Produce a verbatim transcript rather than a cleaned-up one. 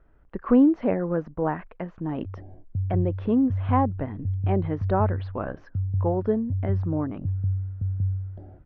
The queen's hair was black as night, and the king's had been, and his daughter's was, golden as morning.